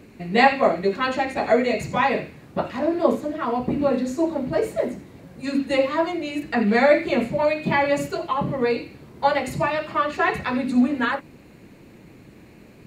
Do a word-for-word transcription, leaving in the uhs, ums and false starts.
Never. The contracts are already expired. But I don't know, somehow our people are just so complacent. You, they're having these American and foreign carriers still operate on expired contracts. I mean, do we not